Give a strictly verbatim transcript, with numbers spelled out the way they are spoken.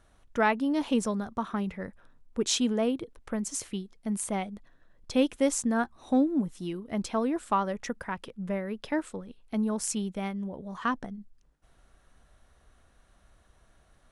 dragging a hazelnut behind her, which she laid at the prince's feet and said, "Take this nut home with you and tell your father to crack it very carefully, and you'll see then what will happen."